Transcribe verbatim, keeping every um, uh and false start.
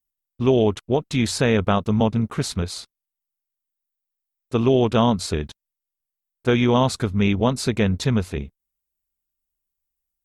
Lord, what do you say about the modern Christmas? The Lord answered, Though you ask of me once again, Timothy,